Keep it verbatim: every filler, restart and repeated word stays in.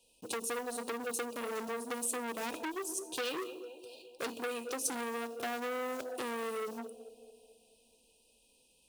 Entonces nosotros nos encargamos de asegurarnos que el proyecto se lleve a cabo eh,